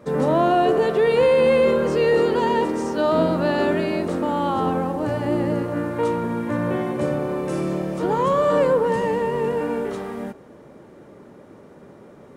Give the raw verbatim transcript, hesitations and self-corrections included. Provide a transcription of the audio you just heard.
For the dreams you left so very far away, fly away.